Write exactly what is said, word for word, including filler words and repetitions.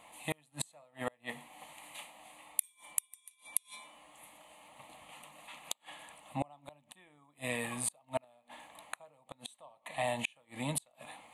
Here's the celery right here. And what I'm going to do is I'm going to cut open the stalk and show you the inside.